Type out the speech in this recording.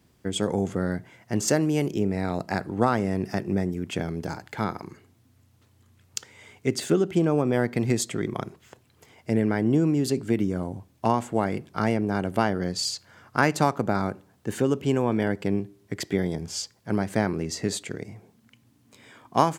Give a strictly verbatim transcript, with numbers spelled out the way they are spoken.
are over and send me an email at ryan at menugem dot com. It's Filipino-American History Month, and in my new music video, Off-White, I Am Not a Virus, I talk about the Filipino-American experience and my family's history. Off